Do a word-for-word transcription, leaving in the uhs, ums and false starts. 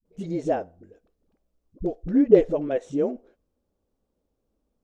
utilisable. Pour plus d'informations,